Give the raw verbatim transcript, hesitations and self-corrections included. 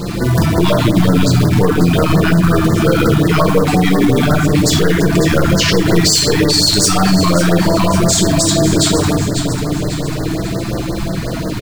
Lobbying is an important dominant group of the Diablo community athletes regularly have a showcase space designed by Mohammed students to this work.